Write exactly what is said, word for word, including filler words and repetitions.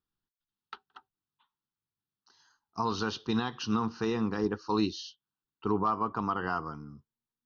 Els espinacs no em feien gaire feliç: trobava que amargaven.